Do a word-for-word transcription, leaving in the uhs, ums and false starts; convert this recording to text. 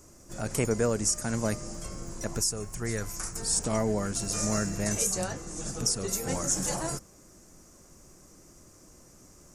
uh, capabilities, kind of like Episode three of Star Wars is more advanced hey, John, than Episode four.